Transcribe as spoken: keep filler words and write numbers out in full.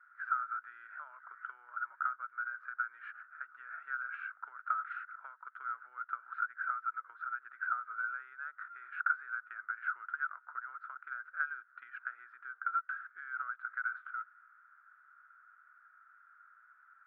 századi alkotó, hanem a Kárpát-medencében is egy jeles kortárs alkotója volt a huszadik századnak, a huszonegyedik század elejének, és közéleti ember is volt. Ugyanakkor nyolcvankilenc előtt is, nehéz idők között, ő rajta keresztül